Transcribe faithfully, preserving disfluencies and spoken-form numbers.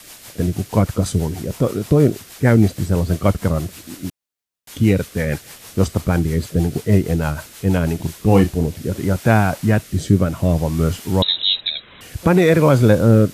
niin kuin katkaisuun. Ja to, toi käynnisti sellaisen katkeran kierteen, josta bändi ei sitten niin kuin, ei enää, enää niin kuin toipunut. Ja, ja tämä jätti syvän haavan myös rock. Bändin erilaisille ö,